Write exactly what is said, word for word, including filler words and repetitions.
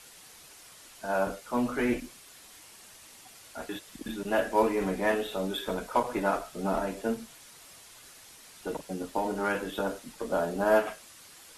uh, concrete. I just use the net volume again, so I'm just going to copy that from that item. So in the formula editor, put that in there.